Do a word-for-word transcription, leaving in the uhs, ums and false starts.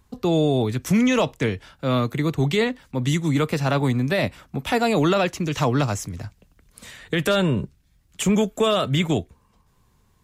또 이제 북유럽들 어, 그리고 독일, 뭐 미국 이렇게 잘하고 있는데 뭐 팔 강에 올라갈 팀들 다 올라갔습니다. 일단 중국과 미국